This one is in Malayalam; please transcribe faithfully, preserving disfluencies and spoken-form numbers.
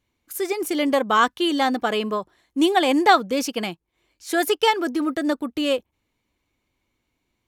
ഓക്സിജൻ സിലിണ്ടർ ബാക്കിയില്ലാന്ന് പറയുമ്പോ നിങ്ങൾ എന്താ ഉദ്ദേശിക്കണേ? ശ്വസിക്കാൻ ബുദ്ധിമുട്ടുന്ന കുട്ടിയെ